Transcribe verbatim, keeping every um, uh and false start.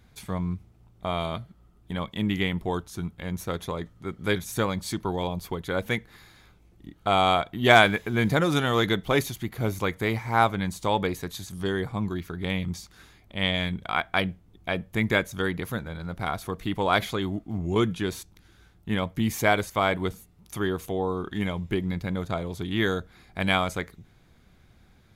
from uh, you know indie game ports and, and such. Like they're selling super well on Switch. And I think uh, yeah, Nintendo's in a really good place just because like they have an install base that's just very hungry for games, and I I, I think that's very different than in the past where people actually w- would just you know be satisfied with three or four you know big Nintendo titles a year, and now it's like